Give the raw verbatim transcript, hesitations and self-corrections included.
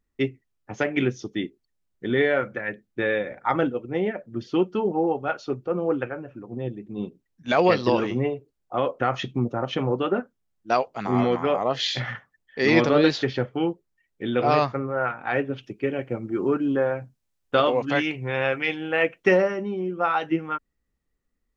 ايه، هسجل الصوتين اللي هي بتاعت آه، عمل اغنيه بصوته هو بقى سلطان، هو اللي غنى في الاغنيه الاثنين. لا كانت والله. الاغنيه، اه تعرفش ما تعرفش الموضوع ده؟ لا انا ما الموضوع اعرفش. ايه طب الموضوع ده ايش؟ اكتشفوه. الاغنيه اه. استنى عايز افتكرها، كان بيقول آه، هو طب فاكر. ليه هعمل لك تاني بعد ما